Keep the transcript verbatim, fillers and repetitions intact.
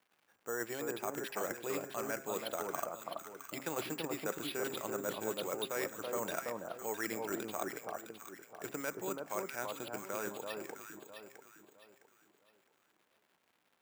By reviewing the topics directly on MedBullets dot com, you can listen to these episodes on the MedBullets website or phone app while reading through the topic. If the MedBullets podcast has been valuable to you,